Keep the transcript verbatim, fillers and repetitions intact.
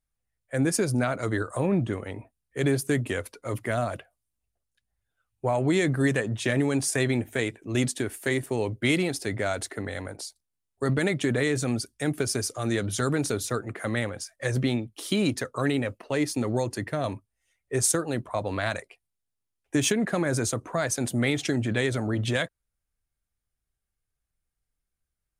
And this is not of your own doing. It is the gift of God. While we agree that genuine saving faith leads to faithful obedience to God's commandments, Rabbinic Judaism's emphasis on the observance of certain commandments as being key to earning a place in the world to come is certainly problematic. This shouldn't come as a surprise since mainstream Judaism rejects